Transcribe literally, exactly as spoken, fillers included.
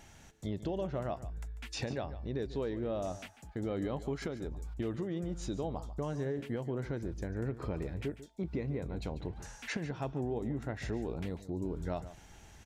你多多少少前掌你得做一个这个圆弧设计嘛，有助于你启动嘛。中长节圆弧的设计简直是可怜，就是一点点的角度，甚至还不如我预帅十五的那个弧度，你知道。